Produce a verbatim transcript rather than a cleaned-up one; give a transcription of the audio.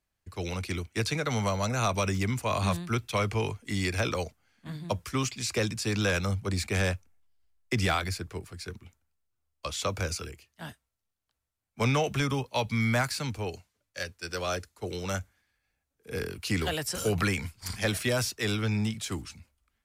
coronakilo. Jeg tænker, der må være mange, der har arbejdet hjemmefra og haft mm. blødt tøj på i et halvt år. Mm-hmm. Og pludselig skal de til et eller andet, hvor de skal have et jakkesæt på, for eksempel. Og så passer det ikke. Nej. Hvornår blev du opmærksom på, at der var et corona-kilo-problem? halvfjerds elleve ni tusind.